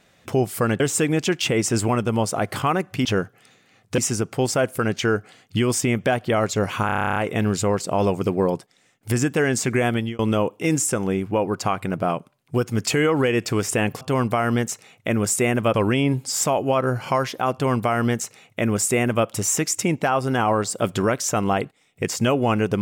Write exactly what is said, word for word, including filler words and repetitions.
Pool furniture. Their signature chase is one of the most iconic features. This is a poolside furniture you'll see in backyards or high-end resorts all over the world. Visit their Instagram and you'll know instantly what we're talking about. With material rated to withstand outdoor environments and withstand of up marine, saltwater, harsh outdoor environments, and withstand of up to sixteen thousand hours of direct sunlight, it's no wonder the